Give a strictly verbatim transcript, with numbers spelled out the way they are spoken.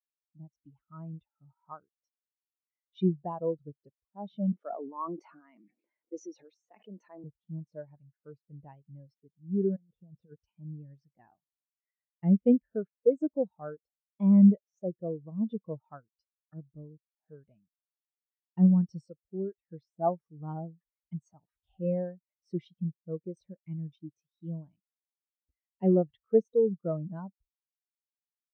that's behind her heart. She's battled with depression for a long time. This is her second time with cancer, having first been diagnosed with uterine cancer ten years ago. I think her physical heart and psychological heart are both hurting. I want to support her self-love and self-care so she can focus her energy to healing. I loved crystals growing up,